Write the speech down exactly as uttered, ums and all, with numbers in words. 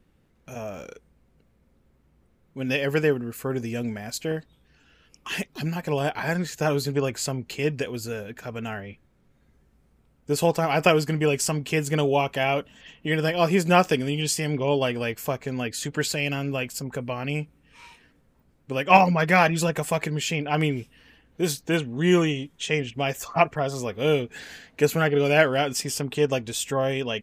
uh, whenever they would refer to the young master, I, I'm not gonna lie, I honestly thought it was gonna be like some kid that was a Kabanari. This whole time, I thought it was gonna be like some kid's gonna walk out. You're gonna think, oh, he's nothing, and then you just see him go like, like fucking like Super Saiyan on like some Kabani. But like, oh my god, he's like a fucking machine. I mean, this this really changed my thought process. Like, oh, guess we're not gonna go that route and see some kid like destroy like